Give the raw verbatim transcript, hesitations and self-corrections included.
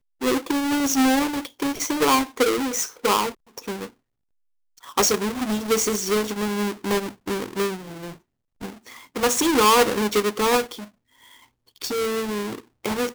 E aí tem umas manas que tem, sei lá, três, quatro. Nossa, eu vi um vídeo desses dias de uma, uma, uma, uma senhora no TikTok que ela